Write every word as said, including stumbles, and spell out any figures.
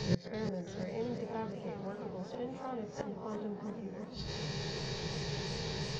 Experiments are aiming to fabricate workable spintronics and quantum computers.